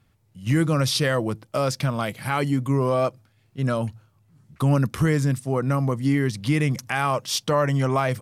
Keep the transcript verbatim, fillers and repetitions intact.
you're going to share with us kind of like how you grew up, you know, going to prison for a number of years, getting out, starting your life